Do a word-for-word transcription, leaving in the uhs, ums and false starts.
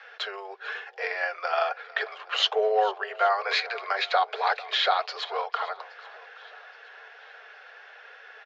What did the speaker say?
too, and uh, can score, rebound, and she did a nice job blocking shots as well. Kind of